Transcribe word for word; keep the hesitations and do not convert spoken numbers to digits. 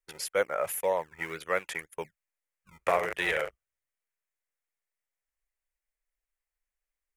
and spent at a farm he was renting for Baradeo.